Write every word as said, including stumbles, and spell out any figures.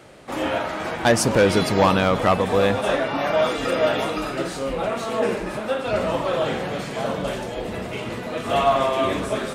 I suppose it's one oh probably.